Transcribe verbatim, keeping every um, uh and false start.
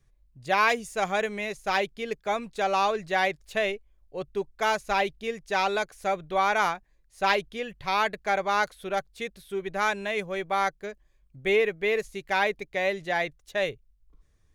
जाहि सहरमे साइकिल कम चलाओल जाइत छै, ओतुका साइकिल चालकसभ द्वारा साइकिल ठाढ़ करबाक सुरक्षित सुविधा नहि होयबाक बेर बेर सिकाइति कयल जाइत छै।